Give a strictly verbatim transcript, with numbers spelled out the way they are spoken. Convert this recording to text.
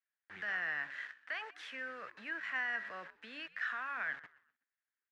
네, thank you. You have a big heart.